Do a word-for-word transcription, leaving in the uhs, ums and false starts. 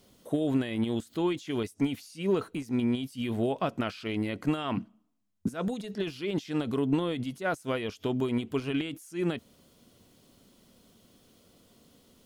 Духовная неустойчивость не в силах изменить его отношение к нам. Забудет ли женщина грудное дитя свое, чтобы не пожалеть сына?